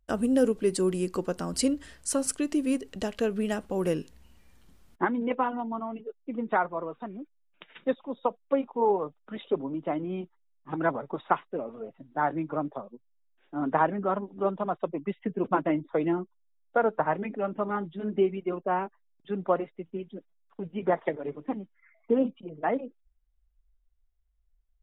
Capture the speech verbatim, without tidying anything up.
अभिन्न रूपले जोडिएको बताउँछिन् संस्कृतिविद डाक्टर वीणा पौडेल। हामी नेपालमा मनाउने जति पनि चाडपर्व छन् नि त्यसको सबैको पृष्ठभूमि चाहिँ नि हाम्रा भएको शास्त्रहरू रहेछन्, धार्मिक ग्रन्थहरू। धार्मिक ग्रन्थमा सबै विस्तृत रूपमा चाहिँ छैन, तर धार्मिक ग्रन्थमा जुन देवी देवता, जुन परिस्थिति, जुन जी व्याख्या गरेको छ नि त्यही चिजलाई